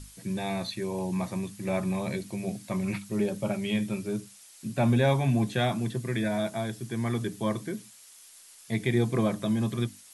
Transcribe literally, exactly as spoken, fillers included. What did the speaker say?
gimnasio, masa muscular, ¿no? Es como también una prioridad para mí, entonces también le hago mucha, mucha prioridad a este tema de los deportes. He querido probar también otros deportes